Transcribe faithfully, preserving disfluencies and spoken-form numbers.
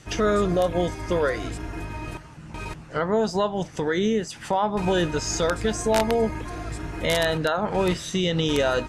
True level three. Everyone's level three is probably the circus level, and I don't really see any uh,